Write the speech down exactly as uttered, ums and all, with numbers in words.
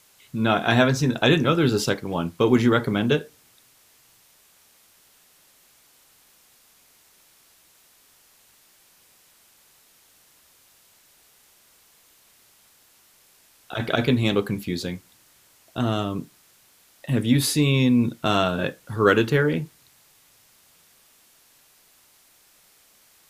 No, I haven't seen. I didn't know there's a second one, but would you recommend it? I, I can handle confusing. Um, have you seen uh, Hereditary?